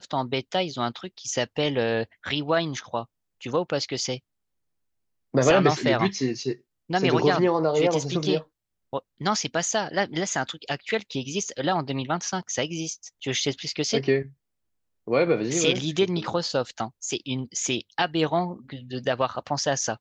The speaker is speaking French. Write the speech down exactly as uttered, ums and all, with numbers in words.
en bêta, ils ont un truc qui s'appelle euh, Rewind, je crois. Tu vois ou pas ce que c'est? Bah C'est voilà, un mais c'est- le enfer, hein. but, c'est c'est- Non, c'est mais de regarde, revenir en je vais arrière dans ses t'expliquer. souvenirs. Oh, non, c'est pas ça. Là, là c'est un truc actuel qui existe. Là, en deux mille vingt-cinq, ça existe. Tu veux que je t'explique ce que c'est? Ok. Ouais, bah vas-y, C'est ouais. l'idée de Microsoft, hein. C'est une, c'est aberrant que de- d'avoir pensé à ça.